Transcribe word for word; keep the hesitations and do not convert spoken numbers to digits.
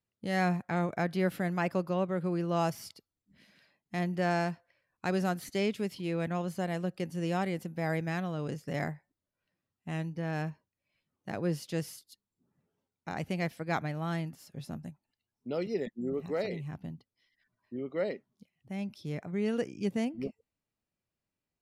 Yeah, our, our dear friend Michael Goldberg, who we lost. And uh, I was on stage with you, and all of a sudden I look into the audience, and Barry Manilow was there. And uh, that was just, I think I forgot my lines or something. No, you didn't. You were yeah, great. Something happened. You were great. Thank you. Really? You think? Yeah.